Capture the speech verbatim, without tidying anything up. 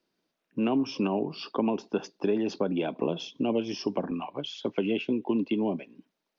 Noms nous, com els d'estrelles variables, noves i supernoves, s'afegeixen contínuament.